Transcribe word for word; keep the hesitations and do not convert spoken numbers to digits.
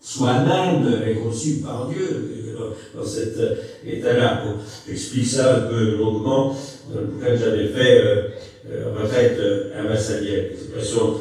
soi-même est conçu par Dieu dans, dans cet état-là. Bon, j'explique ça un peu longuement dans le bouquin que j'avais fait, euh, euh, retraite euh, ambassadrienne, l'expression